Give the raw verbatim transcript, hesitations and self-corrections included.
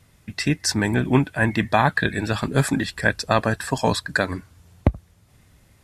Qualitätsmängel und ein Debakel in Sachen Öffentlichkeitsarbeit vorausgegangen.